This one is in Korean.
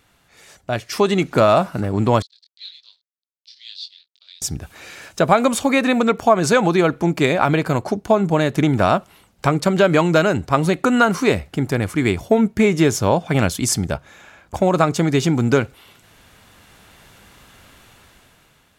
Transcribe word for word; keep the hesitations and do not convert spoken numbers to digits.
날씨 추워지니까 네, 운동하시겠습니다. 자, 방금 소개해드린 분들 포함해서요 모두 열 분께 아메리카노 쿠폰 보내드립니다. 당첨자 명단은 방송이 끝난 후에 김태현의 프리웨이 홈페이지에서 확인할 수 있습니다. 콩으로 당첨이 되신 분들